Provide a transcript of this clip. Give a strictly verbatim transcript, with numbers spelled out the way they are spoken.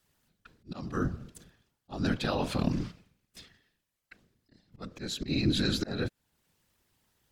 number on their telephone. What this means is that if